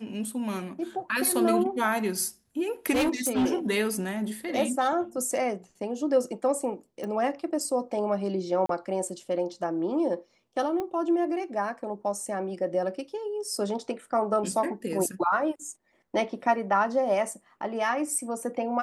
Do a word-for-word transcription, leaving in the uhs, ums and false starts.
muçulmano. E por Ah, eu que sou amigo de não? vários. E é incrível, eles são Gente, judeus, né? Diferente. exato, é, tem os judeus. Então, assim, não é que a pessoa tem uma religião, uma crença diferente da minha, que ela não pode me agregar, que eu não posso ser amiga dela. O que que é isso? A gente tem que ficar andando Com só com, com certeza. iguais, né? Que caridade é essa? Aliás, se você tem uma